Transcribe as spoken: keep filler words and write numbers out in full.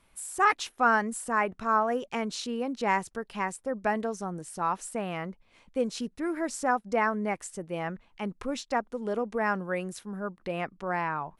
Such fun, sighed Polly, and she and Jasper cast their bundles on the soft sand. Then she threw herself down next to them and pushed up the little brown rings from her damp brow.